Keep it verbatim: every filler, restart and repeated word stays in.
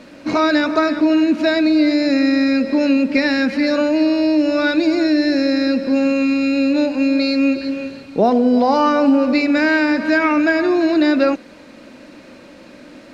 خلقكم فمنكم كافر ومنكم مؤمن والله بما تعملون بصير